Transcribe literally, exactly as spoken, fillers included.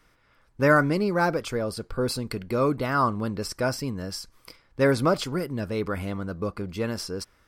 There are many rabbit trails a person could go down when discussing this. There is much written of Abraham in the book of Genesis,